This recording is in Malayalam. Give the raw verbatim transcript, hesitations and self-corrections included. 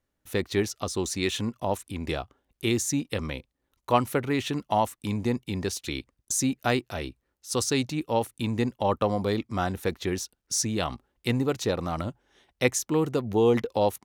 manufacturers association of India ACMA, confederation of Indian industry CII, society of Indian automobile manufacturers സിയാം എന്നിവർ ചേർന്നാണ് എക്സ്പ്ലോർ ദ വേൾഡ് ഓഫ്